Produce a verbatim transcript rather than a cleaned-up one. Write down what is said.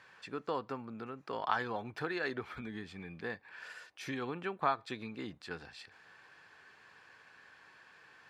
지금 또 어떤 분들은 또 아유 엉터리야 이런 분도 계시는데 주역은 좀 과학적인 게 있죠 사실.